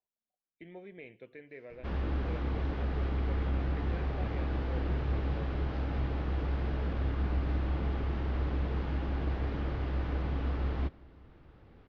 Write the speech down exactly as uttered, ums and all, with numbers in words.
Il movimento tendeva alla rinuncia della fortuna politicamente intellettuale al supporto